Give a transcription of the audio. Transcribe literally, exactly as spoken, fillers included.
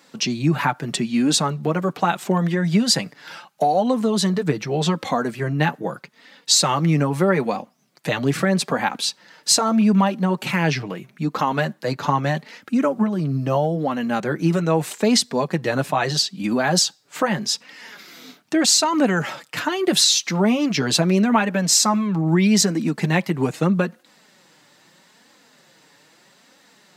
you happen to use on whatever platform you're using. All of those individuals are part of your network. Some you know very well, family, friends perhaps. Some you might know casually. You comment, they comment, but you don't really know one another, even though Facebook identifies you as friends. There are some that are kind of strangers. I mean, there might have been some reason that you connected with them, but